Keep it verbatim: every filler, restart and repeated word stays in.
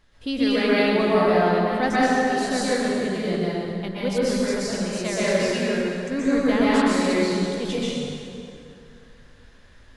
Peter rang the doorbell, presently a servant came in, and whispering something in Sarah's ear, drew her downstairs into the kitchen.